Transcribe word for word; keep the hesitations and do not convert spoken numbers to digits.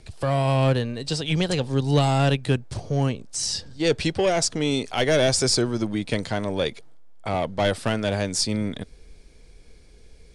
fraud, and it just you made like a lot of good points. Yeah, people ask me. I got asked this over the weekend, kind of like uh, by a friend that I hadn't seen